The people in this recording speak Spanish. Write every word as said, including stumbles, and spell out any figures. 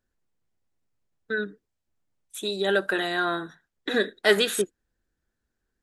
Mm, sí, ya lo creo. Es difícil.